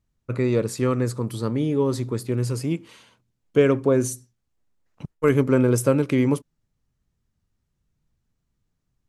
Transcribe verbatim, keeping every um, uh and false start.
parque de diversiones con tus amigos y cuestiones así, pero pues, por ejemplo, en el estado en el que vivimos,